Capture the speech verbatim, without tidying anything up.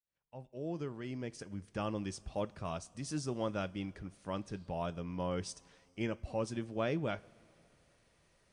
Of all the remakes that we've done on this podcast, this is the one that I've been confronted by the most in a positive way, where